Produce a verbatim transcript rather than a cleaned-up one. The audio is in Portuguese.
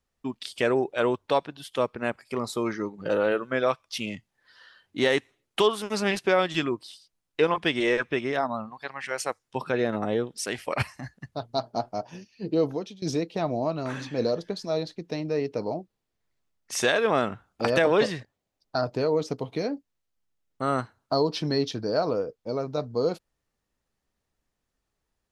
Duke, que era o, era o top dos top na época que lançou o jogo. Era, era o melhor que tinha. E aí todos os meus amigos pegavam de Luke. Eu não peguei, aí eu peguei, ah, mano, não quero mais jogar essa porcaria não. Aí eu saí fora. Eu vou te dizer que a Mona é um dos melhores personagens que tem daí, tá bom? Sério, mano? É, Até porque hoje? até hoje, sabe por quê? Ah, A ultimate dela, ela dá buff